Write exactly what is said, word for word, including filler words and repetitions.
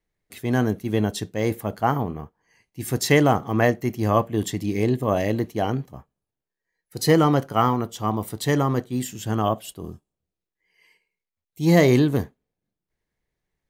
Kvinderne, de vender tilbage fra graven, og de fortæller om alt det, de har oplevet til de elleve og alle de andre. Fortæller om, at graven er tom, og fortæller om, at Jesus han er opstået. De her elleve,